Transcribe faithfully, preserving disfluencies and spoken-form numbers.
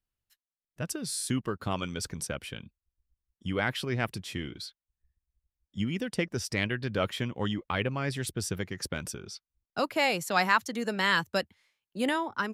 That's a super common misconception. You actually have to choose. You either take the standard deduction or you itemize your specific expenses. Okay, so I have to do the math, but, you know, I'm